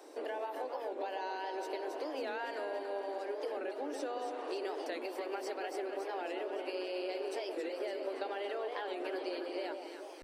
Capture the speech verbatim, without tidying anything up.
Un trabajo como para los que no estudian o el último recurso. Y no, o sea, hay que formarse para ser un buen camarero porque hay mucha diferencia de un buen camarero a alguien que no tiene ni idea.